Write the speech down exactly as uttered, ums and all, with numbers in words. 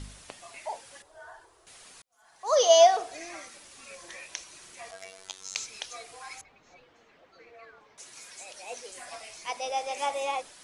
Ui yêu. À đây đây đây đây đây.